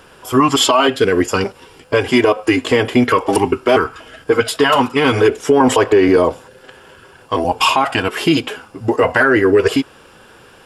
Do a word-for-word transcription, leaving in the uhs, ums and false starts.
through the sides and everything and heat up the canteen cup a little bit better. If it's down in, it forms like a, uh, a pocket of heat, a barrier where the heat